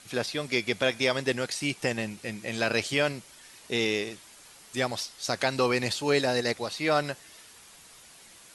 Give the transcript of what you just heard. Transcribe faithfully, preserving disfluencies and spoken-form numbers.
inflación que, que prácticamente no existen en, en, en la región, eh, digamos, sacando Venezuela de la ecuación.